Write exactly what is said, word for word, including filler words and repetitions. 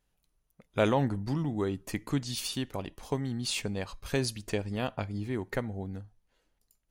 La langue boulou a été codifiée par les premiers missionnaires presbytériens arrivés au Cameroun.